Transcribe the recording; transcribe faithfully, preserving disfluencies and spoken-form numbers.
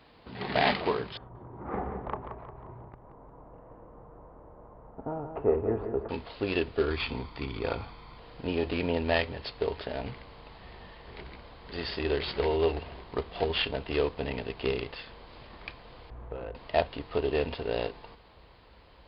backwards. Okay, here's the completed version with the uh, neodymium magnets built in. As you see, there's still a little repulsion at the opening of the gate, but after you put it into that